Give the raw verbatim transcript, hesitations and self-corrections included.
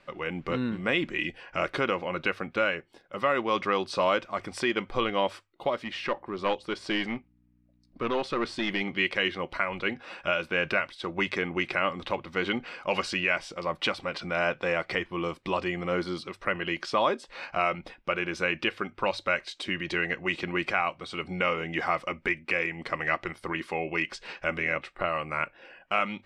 win, but mm. maybe uh, could have on a different day. A very well-drilled side. I can see them pulling off quite a few shock results this season, but also receiving the occasional pounding uh, as they adapt to week in, week out in the top division. Obviously, yes, as I've just mentioned there, they are capable of bloodying the noses of Premier League sides, um, but it is a different prospect to be doing it week in, week out, than sort of knowing you have a big game coming up in three, four weeks and being able to prepare on that. Um,